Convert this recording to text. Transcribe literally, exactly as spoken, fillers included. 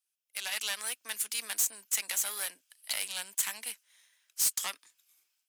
eller et eller andet, ikke? Men fordi man sådan tænker sig ud af en, af en eller anden tankestrøm.